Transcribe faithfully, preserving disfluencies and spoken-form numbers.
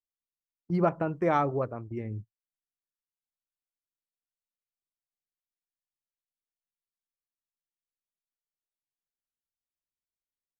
y bastante agua también.